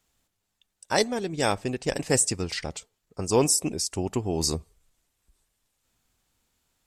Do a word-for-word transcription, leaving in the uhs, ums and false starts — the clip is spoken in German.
Einmal im Jahr findet hier ein Festival statt, ansonsten ist tote Hose.